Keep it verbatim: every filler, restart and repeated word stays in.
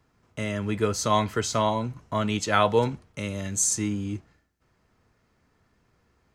and we go song for song on each album and see